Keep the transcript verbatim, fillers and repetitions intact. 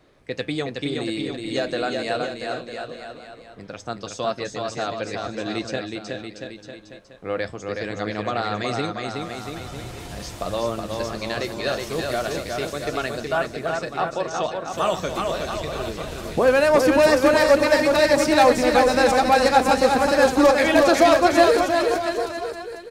Que te pilla un kill y, y ya te la han liado. Mientras tanto, Soaz ya tiene esa perdición del Licher. Gloria justo en camino para Amazing. Espadón de Sanguinari. Cuidado, que ahora sí que sí. Quentin van a intentar tirarse a por Soaz. Mal objetivo. Pues veremos si puede esconder. Tiene pinta de que sí. La última para intentar escapar. Llega al salto. Se mete en el escudo. Que viene este Soaz.